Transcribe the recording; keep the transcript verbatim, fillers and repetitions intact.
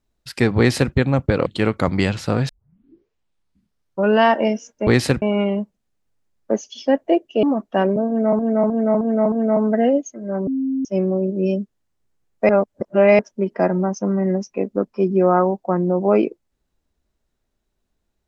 Es que voy a ser pierna, pero quiero cambiar, ¿sabes? Hola, este, Voy a ser... eh, pues fíjate que como tal los no, no, no, no, nombres no sé muy bien, pero te voy a explicar más o menos qué es lo que yo hago cuando voy.